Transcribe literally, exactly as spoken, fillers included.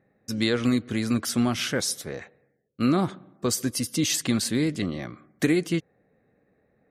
неизбежный признак сумасшествия. Но, по статистическим сведениям, третья